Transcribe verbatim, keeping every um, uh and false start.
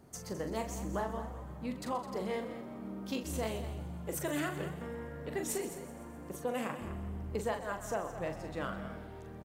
to the next level. You talk to him, keep saying, it's going to happen. You're going to see. It's going to happen. Is that not so, Pastor John?